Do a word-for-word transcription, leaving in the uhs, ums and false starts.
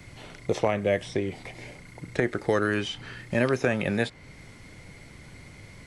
the flying decks, the tape recorder is, and everything in this